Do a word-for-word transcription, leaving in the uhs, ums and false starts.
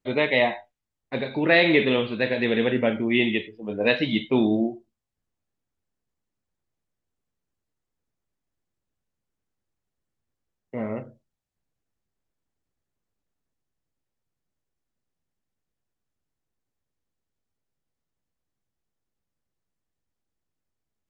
Maksudnya kayak agak kurang gitu loh, maksudnya kayak tiba-tiba dibantuin gitu. Sebenarnya sih gitu. Nah,